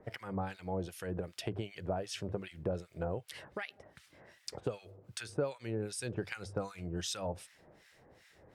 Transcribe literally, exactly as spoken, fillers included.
back in my mind, I'm always afraid that I'm taking advice from somebody who doesn't know. Right. So to sell, I mean, in a sense, you're kind of selling yourself